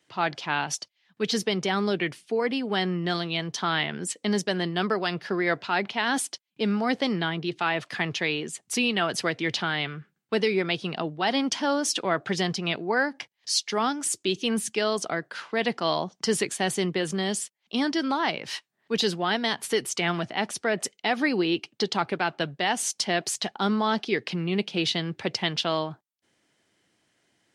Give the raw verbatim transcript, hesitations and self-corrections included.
podcast, which has been downloaded forty-one million times and has been the number one career podcast in more than ninety-five countries. So you know it's worth your time. Whether you're making a wedding toast or presenting at work, strong speaking skills are critical to success in business and in life, which is why Matt sits down with experts every week to talk about the best tips to unlock your communication potential.